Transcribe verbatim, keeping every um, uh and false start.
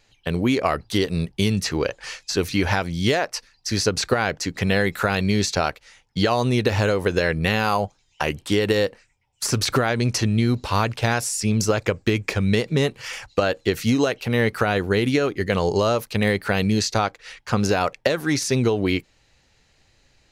and we are getting into it. So if you have yet to subscribe to Canary Cry News Talk, y'all need to head over there now. I get it. Subscribing to new podcasts seems like a big commitment, but if you like Canary Cry Radio, you're going to love Canary Cry News Talk. Comes out every single week.